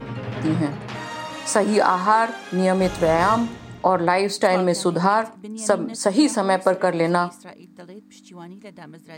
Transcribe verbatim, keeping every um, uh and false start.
सकती हैं। सही आहार, नियमित व्यायाम और लाइफस्टाइल में सुधार सब सही समय पर कर लेना